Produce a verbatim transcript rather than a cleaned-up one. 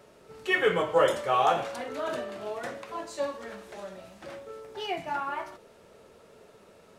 Give him a break, God. I love him, Lord. Watch over him for me. Dear God.